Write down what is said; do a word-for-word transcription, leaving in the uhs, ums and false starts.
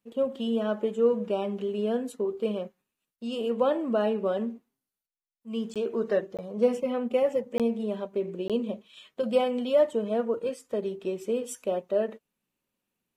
क्योंकि यहाँ पे जो गैंग्लियंस होते हैं ये वन बाय वन नीचे उतरते हैं। जैसे हम कह सकते हैं कि यहाँ पे ब्रेन है तो गैंग्लिया जो है वो इस तरीके से स्कैटर्ड